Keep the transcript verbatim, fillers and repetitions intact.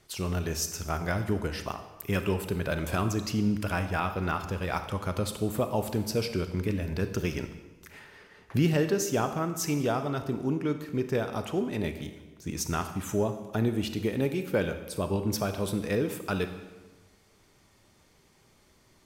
Journalist Ranga Yogeshwar. Er durfte mit einem Fernsehteam drei Jahre nach der Reaktorkatastrophe auf dem zerstörten Gelände drehen. Wie hält es Japan zehn Jahre nach dem Unglück mit der Atomenergie? Sie ist nach wie vor eine wichtige Energiequelle. Zwar wurden zweitausendelf alle